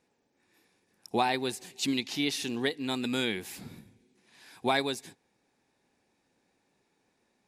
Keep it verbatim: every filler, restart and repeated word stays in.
Why was communication written on the move? Why was